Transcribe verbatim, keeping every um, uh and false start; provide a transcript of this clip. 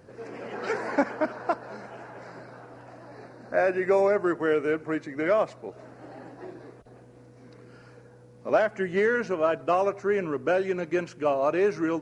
And you go everywhere then preaching the gospel. Well, after years of idolatry and rebellion against God, Israel